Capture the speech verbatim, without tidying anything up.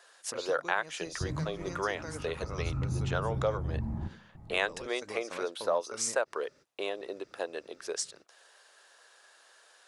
of their action to reclaim the grants they had made to the general government and to maintain for themselves a separate and independent existence.